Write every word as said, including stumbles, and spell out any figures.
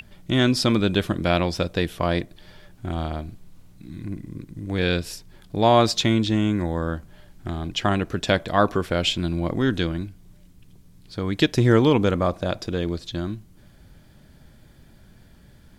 and some of the different battles that they fight uh, with laws changing or um, trying to protect our profession and what we're doing. So we get to hear a little bit about that today with Jim.